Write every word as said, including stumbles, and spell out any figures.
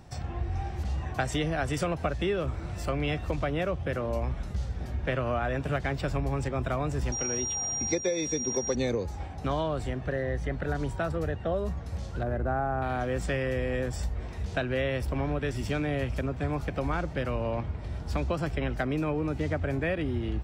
Así es, así son los partidos, son mis ex compañeros, pero, pero adentro de la cancha somos once contra once, siempre lo he dicho. ¿Y qué te dicen tus compañeros? No, siempre, siempre la amistad sobre todo. La verdad, a veces tal vez tomamos decisiones que no tenemos que tomar, pero son cosas que en el camino uno tiene que aprender y